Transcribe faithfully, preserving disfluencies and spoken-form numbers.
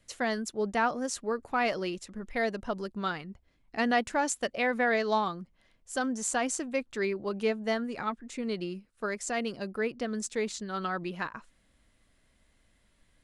friends will doubtless work quietly to prepare the public mind, and I trust that ere very long, some decisive victory will give them the opportunity for exciting a great demonstration on our behalf.